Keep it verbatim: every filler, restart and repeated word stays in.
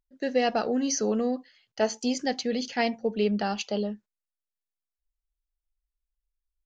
Mitbewerber unisono, dass dies natürlich kein Problem darstelle.